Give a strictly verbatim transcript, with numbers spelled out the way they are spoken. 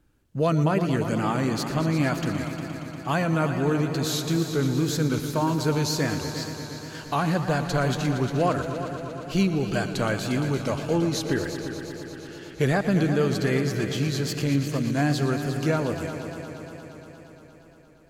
One mightier than I is coming after me. I am not worthy to stoop and loosen the thongs of his sandals. I have baptized you with water. He will baptize you with the Holy Spirit. It happened in those days that Jesus came from Nazareth of Galilee.